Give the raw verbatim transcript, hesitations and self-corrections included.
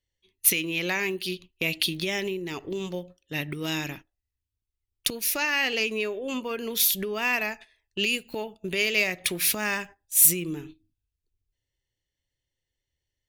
zenye rangi ya kijani na umbo la duara. Tufaa lenye umbo nusu duara liko mbele ya tufaa zima.